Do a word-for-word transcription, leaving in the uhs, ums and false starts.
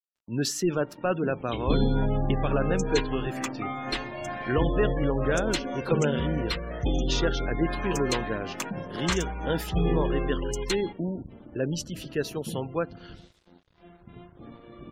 ne s'évade pas de la parole et par là même peut être réfuté. L'envers du langage est comme un rire qui cherche à détruire le langage. Rire infiniment répercuté où la mystification s'emboîte.